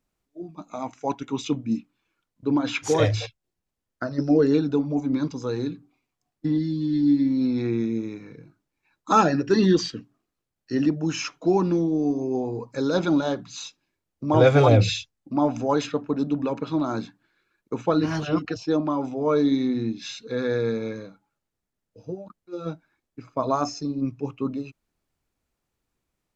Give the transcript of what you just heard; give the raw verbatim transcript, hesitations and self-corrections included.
a foto que eu subi do mascote, certo. Animou ele, deu movimentos a ele. E... Ah, ainda tem isso. Ele buscou no Eleven Labs uma Eleven voz, Labs. uma voz para poder dublar o personagem. Eu falei com ele que ia ser uma voz é, rouca, que falasse em português